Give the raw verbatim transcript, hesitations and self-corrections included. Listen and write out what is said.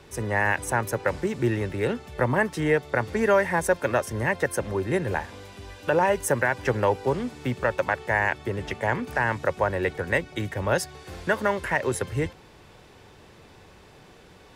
สัญญาสามสิบแปดบิลเลียนเหรียญประมาณเจียประมาณร้อยห้าสิบกันดอกสัญญาเจ็ดสิบมวยเลียนดอลลาร์ดอลลาร์สำหรับจำนวนปุ่นปีปฏิบัติการเป็นกิจกรรมตามประปอนอิเล็กทรอนิกส์อีคอมเมิร์ซนอกน้องขายอุตสาหกรรม